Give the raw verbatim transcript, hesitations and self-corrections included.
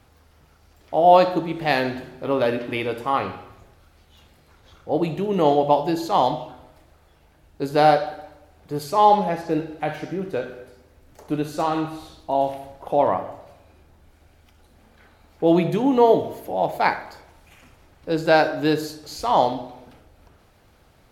or it could be penned at a later time. What we do know about this psalm is that the psalm has been attributed to the sons of Korah. What we do know for a fact is that this psalm